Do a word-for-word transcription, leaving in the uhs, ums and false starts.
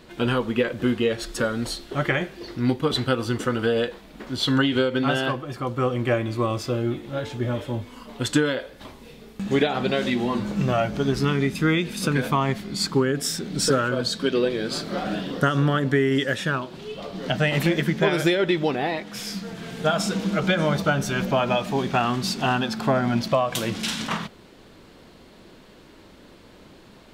and hope we get boogie-esque tones. Okay. And we'll put some pedals in front of it. There's some reverb in and there. It's got, it's got built-in gain as well, so that should be helpful. Let's do it. We don't have an O D one. No, but there's an O D three, seventy-five okay. squids. So seventy-five squidlingers. That might be a shout. I think if, you, if we pair well, there's the O D one X. That's a bit more expensive by about forty pounds, and it's chrome and sparkly.